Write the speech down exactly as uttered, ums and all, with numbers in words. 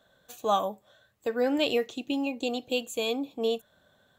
Flow. The room that you're keeping your guinea pigs in needs